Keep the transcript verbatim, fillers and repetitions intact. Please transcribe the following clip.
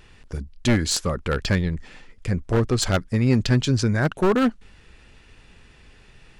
The deuce, thought D'Artagnan. Can Porthos have any intentions in that quarter?